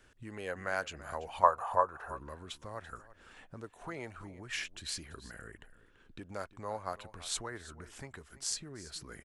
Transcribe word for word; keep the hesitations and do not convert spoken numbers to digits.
You may imagine how hard-hearted her lovers thought her, and the queen, who wished to see her married, did not know how to persuade her to think of it seriously.